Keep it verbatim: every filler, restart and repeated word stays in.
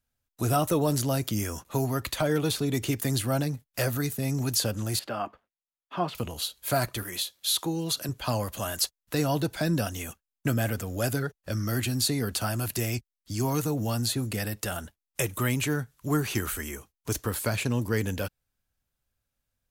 Without the ones like you, who work tirelessly to keep things running, everything would suddenly stop. Hospitals, factories, schools, and power plants, they all depend on you. No matter the weather, emergency, or time of day, you're the ones who get it done. At Grainger, we're here for you with professional-grade industrial